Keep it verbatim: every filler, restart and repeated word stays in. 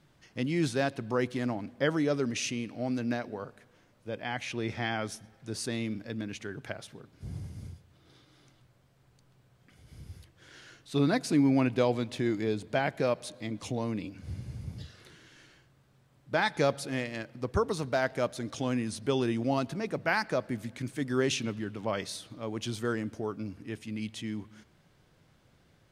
and use that to break in on every other machine on the network that actually has the same administrator password. So the next thing we want to delve into is backups and cloning. Backups, and the purpose of backups and cloning is ability, one, to make a backup of your configuration of your device, uh, which is very important if you need to